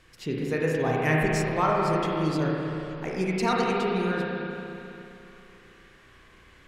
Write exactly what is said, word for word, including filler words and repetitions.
too, because that is light. And I think a lot of those interviews are, you can tell the interviewers